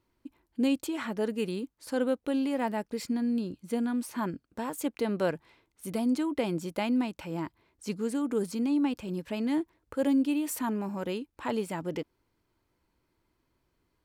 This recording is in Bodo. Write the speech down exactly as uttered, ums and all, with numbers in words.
नैथि हादोरगिरि सर्वपल्ली राधाकृष्णननि जोनोम सान बा सेप्टेम्बर जिदाइनजौ दाइनजिदाइन मायथाइया जिगुजौ द'जिनै मायथाइनिफ्रायनो फोरोंगिरि सान महरै फालिजाबोदों।